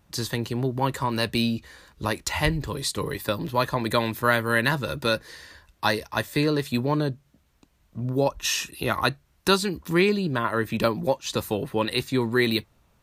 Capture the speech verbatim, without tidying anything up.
to thinking, well, why can't there be like ten Toy Story films? Why can't we go on forever and ever? But I, I feel if you want to watch, yeah, it doesn't really matter if you don't watch the fourth one, if you're really